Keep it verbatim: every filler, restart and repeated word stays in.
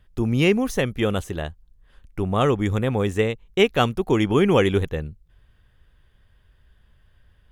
তুমিয়েই মোৰ চেম্পিয়ন আছিলা! তোমাৰ অবিহনে মই যে এই কামটো কৰিবই নোৱাৰিলোঁহেঁতেন।